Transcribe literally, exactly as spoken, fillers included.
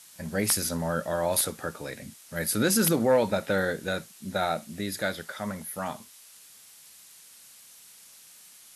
and racism are, are also percolating, right? So this is the world that they're that that these guys are coming from.